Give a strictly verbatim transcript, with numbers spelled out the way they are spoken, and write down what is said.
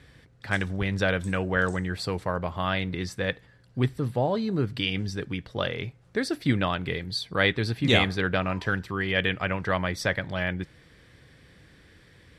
kind of wins out of nowhere when you're so far behind is that with the volume of games that we play, there's a few non-games, right? There's a few yeah. games that are done on turn three. I didn't. I don't draw my second land.